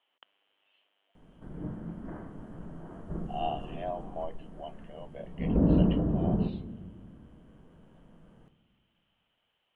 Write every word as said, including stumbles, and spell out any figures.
Uh, how might one go about getting such a pass?